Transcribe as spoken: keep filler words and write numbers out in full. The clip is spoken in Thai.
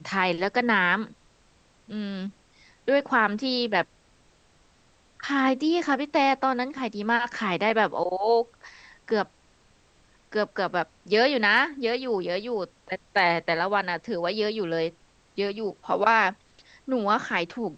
ไทยแล้วก็น้ำอืมด้วยความที่แบบขายดีค่ะพี่แต่ตอนนั้นขายดีมากขายได้แบบโอ้เกือบเกือบเกือบแบบเยอะอยู่นะเยอะอยู่เยอะอยู่แต่แต่แต่ละวันอ่ะถือว่าเยอะอยู่เลยเยอะอยู่เพราะว่าหนูว่าขายถูก